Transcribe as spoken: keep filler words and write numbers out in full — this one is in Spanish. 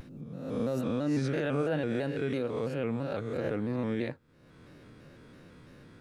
no ni siquiera me dan el día anterior, o sea, el mismo día.